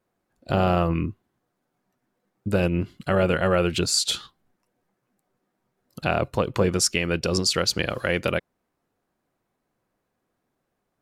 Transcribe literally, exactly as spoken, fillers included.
um, then I rather I rather just uh, play play this game that doesn't stress me out, right? That I